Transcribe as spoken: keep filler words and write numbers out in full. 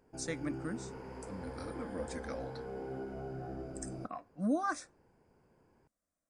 segment, Chris? I've never heard of Roger Gold. Oh, what?